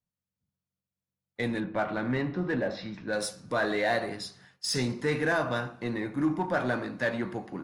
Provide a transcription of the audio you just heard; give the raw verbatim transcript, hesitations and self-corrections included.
En el Parlamento de las Islas Baleares se integraba en el Grupo Parlamentario Popular.